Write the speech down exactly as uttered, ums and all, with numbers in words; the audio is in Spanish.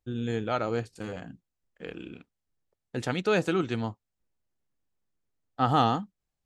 El, el árabe este, el, el chamito este, el último. Ajá.